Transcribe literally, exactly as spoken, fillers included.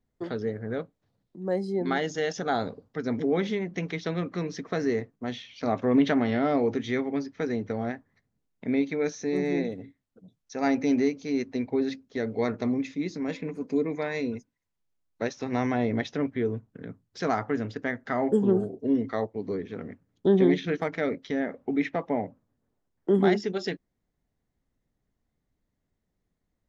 fazer, entendeu? Imagino. Mas é, sei lá, por exemplo, hoje tem questão que eu que eu não consigo fazer, mas, sei lá, provavelmente amanhã, outro dia eu vou conseguir fazer. Então é, é meio que Uhum. você, sei lá, entender que tem coisas que agora tá muito difícil, mas que no futuro vai, vai se tornar mais, mais tranquilo, entendeu? Sei lá, por exemplo, você pega Uhum. cálculo um cálculo dois geralmente. Geralmente as Uhum. pessoas falam que é, que é o bicho-papão. Mas Uhum. se você